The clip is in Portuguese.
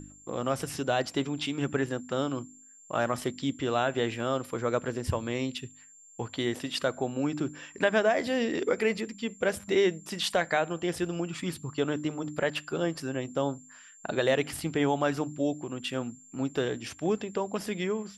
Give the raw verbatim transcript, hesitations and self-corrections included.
a nossa cidade teve um time representando a nossa equipe lá, viajando, foi jogar presencialmente, porque se destacou muito. E, na verdade, eu acredito que para ter se destacado não tenha sido muito difícil, porque não tem muito praticantes, né? Então, a galera que se empenhou mais um pouco não tinha muita disputa, então conseguiu